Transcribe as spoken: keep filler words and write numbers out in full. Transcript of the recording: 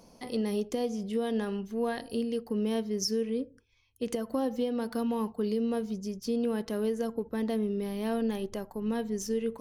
inahitaji jua na mvua ili kumea vizuri, itakuwa vyema kama wakulima vijijini wataweza kupanda mimea yao na itakomaa vizuri.